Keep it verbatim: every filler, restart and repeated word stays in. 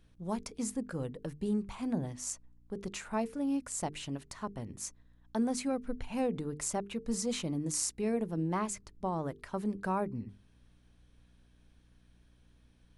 What is the good of being penniless, with the trifling exception of tuppence, unless you are prepared to accept your position in the spirit of a masked ball at Covent Garden?